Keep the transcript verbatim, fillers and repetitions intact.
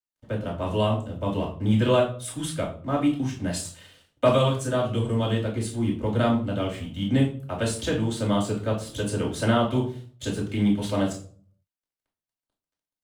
Petra Pavla, Pavla Nídrle. Schůzka má být už dnes. Pavel chce dát dohromady taky svůj program na další týdny a ve středu se má setkat s předsedou Senátu, předsedkyní poslanec